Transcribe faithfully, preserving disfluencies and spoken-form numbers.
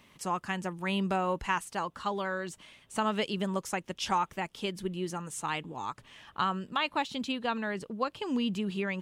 It's all kinds of rainbow pastel colors. Some of it even looks like the chalk that kids would use on the sidewalk. Um, my question to you, Governor, is what can we do here in